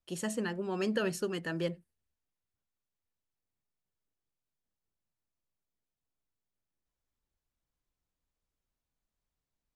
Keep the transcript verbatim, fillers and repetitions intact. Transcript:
Quizás en algún momento me sume también.